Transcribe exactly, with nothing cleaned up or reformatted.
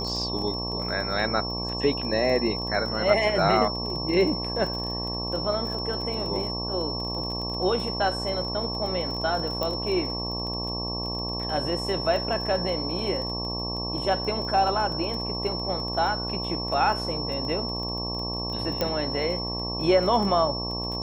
suco, né? Não é na fake nerd, o cara não é, é natural. Desse jeito. Tô falando que o que eu tenho visto hoje tá sendo tão comentado, eu falo que às vezes você vai pra academia e já tem um cara lá dentro que tem um contato que te passa, entendeu? Pra você ter uma ideia. E é normal.